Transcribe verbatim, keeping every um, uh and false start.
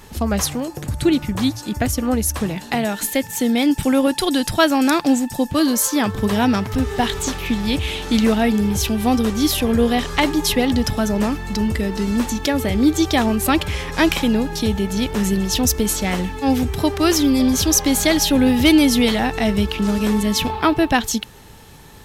Formation pour tous les publics et pas seulement les scolaires. Alors cette semaine, pour le retour de trois en un, on vous propose aussi un programme un peu particulier. Il y aura une émission vendredi sur l'horaire habituel de trois en un, donc de midi quinze à midi quarante-cinq, un créneau qui est dédié aux émissions spéciales. On vous propose une émission spéciale sur le Venezuela avec une organisation un peu particulière.